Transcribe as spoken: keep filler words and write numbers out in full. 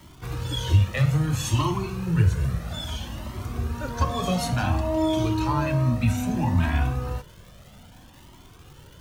The ever-flowing rivers. Come with us now to a time before man.